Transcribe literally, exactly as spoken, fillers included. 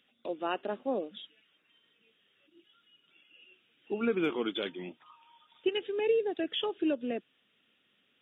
Ο Βάτραχος. Πού βλέπετε, κοριτσάκι μου? Την εφημερίδα, το Εξώφυλλο βλέπω.